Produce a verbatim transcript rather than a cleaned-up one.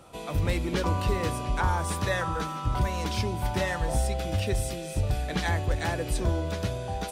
Of maybe little kids, eyes staring, playing truth, daring, seeking kisses, and act with attitude.